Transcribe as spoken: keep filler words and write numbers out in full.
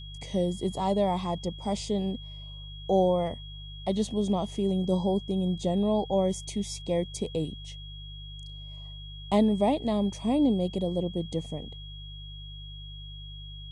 because it's either I had depression or I just was not feeling the whole thing in general, or is too scared to age. And right now I'm trying to make it a little bit different.